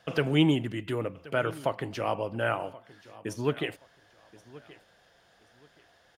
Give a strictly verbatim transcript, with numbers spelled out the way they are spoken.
Something we need to be doing a better fucking job of now is looking